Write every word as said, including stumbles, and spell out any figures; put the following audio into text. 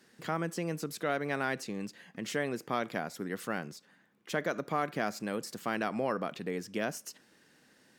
commenting and subscribing on iTunes, and sharing this podcast with your friends. Check out the podcast notes to find out more about today's guests.